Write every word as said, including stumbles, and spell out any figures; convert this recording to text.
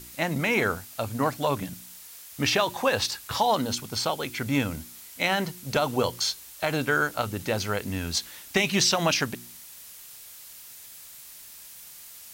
and mayor of North Logan, Michelle Quist, columnist with the Salt Lake Tribune, and Doug Wilkes, editor of the Deseret News. Thank you so much for being